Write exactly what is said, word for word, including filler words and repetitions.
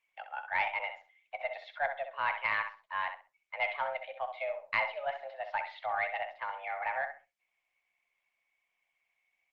notebook, right? And it's it's a descriptive podcast, uh, and they're telling the people to, as you listen to this like story that it's telling you or whatever,